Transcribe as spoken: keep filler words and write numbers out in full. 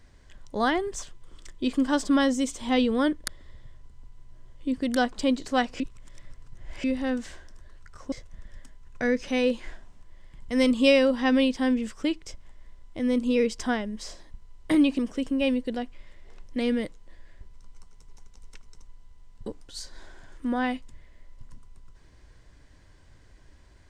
lines. You can customize this to how you want. You could like change it to like you have clicked OK, and then here how many times you've clicked, and then here is times. And you can click in game. You could like name it. Oops, my